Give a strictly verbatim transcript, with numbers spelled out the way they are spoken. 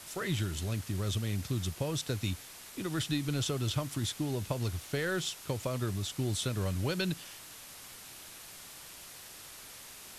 Frazier's lengthy resume includes a post at the University of Minnesota's Humphrey School of Public Affairs, co-founder of the school's Center on Women,